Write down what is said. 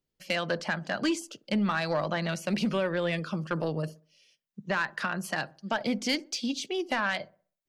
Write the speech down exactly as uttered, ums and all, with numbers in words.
failed attempt, at least in my world. I know some people are really uncomfortable with that concept, but it did teach me that